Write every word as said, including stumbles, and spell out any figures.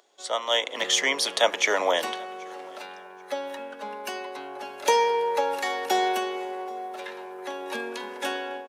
Sunlight in extremes of temperature and wind.